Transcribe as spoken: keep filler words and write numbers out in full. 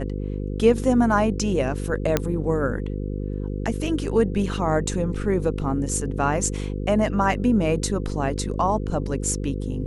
Give them an idea for every word. I think it would be hard to improve upon this advice, and it might be made to apply to all public speaking.